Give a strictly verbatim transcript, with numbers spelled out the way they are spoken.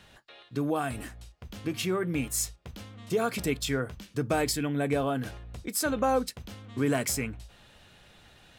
The wine, the cured meats, the architecture, the bags along La Garonne. It's all about relaxing.